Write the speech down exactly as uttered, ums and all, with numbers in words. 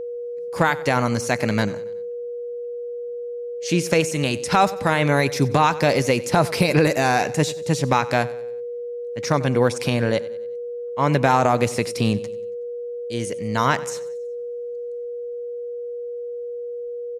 crackdown on the Second Amendment. She's facing a tough primary. Chewbacca is a tough candidate. Uh, Chewbacca, the Trump-endorsed candidate on the ballot August sixteenth, is not.